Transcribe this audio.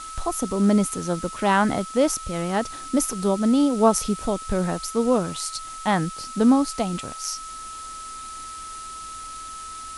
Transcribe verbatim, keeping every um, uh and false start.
possible ministers of the crown at this period, Mister Daubeny was, he thought, perhaps the worst and the most dangerous.